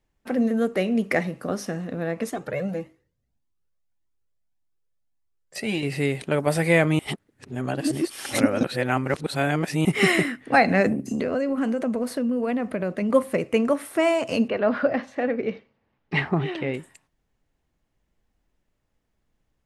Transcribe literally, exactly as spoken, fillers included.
aprendiendo técnicas y cosas, de verdad que se aprende. Sí, sí, lo que pasa es que a mí me parece listo, pero pero si el hambre, pues además sí. Bueno, yo dibujando tampoco soy muy buena, pero tengo fe, tengo fe en que lo voy a hacer bien. Ok.